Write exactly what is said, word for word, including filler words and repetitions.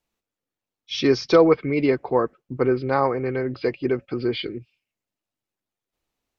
She is still with MediaCorp, but is now in an executive position.